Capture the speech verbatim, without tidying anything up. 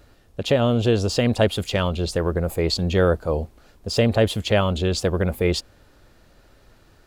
The challenges, the same types of challenges they were going to face in Jericho, the same types of challenges they were going to face